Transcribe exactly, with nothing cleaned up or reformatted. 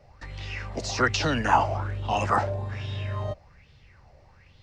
It's your turn now, Oliver.